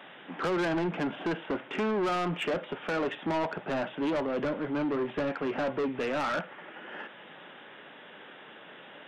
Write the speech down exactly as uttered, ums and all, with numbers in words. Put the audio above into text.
Programming consists of two ROM chips of fairly small capacity, although I don't remember exactly how big they are.